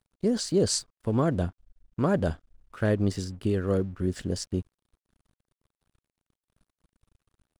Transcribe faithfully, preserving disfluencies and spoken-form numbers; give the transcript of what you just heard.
Yes, yes, for murder. Murder, cried Missus Gilroy breathlessly.